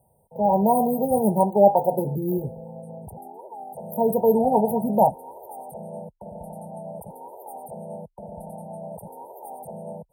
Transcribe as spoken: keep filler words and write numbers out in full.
ก่อนหน้านี้ก็ยังเห็นทำตัวปกติดีใครจะไปรู้ว่าเขาคิดแบบ